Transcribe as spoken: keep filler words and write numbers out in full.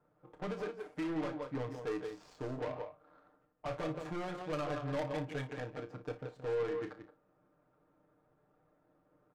What does it feel like to be on stage sober? I've done tours when I had not been drinking, but it's a different story.